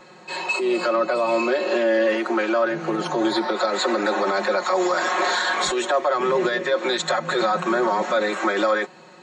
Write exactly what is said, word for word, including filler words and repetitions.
कि कनौटा गांव में एक महिला और एक पुरुष को किसी प्रकार से बंधक बना के रखा हुआ है। सूचना पर हम लोग गए थे अपने स्टाफ के साथ में, वहां पर एक महिला और एक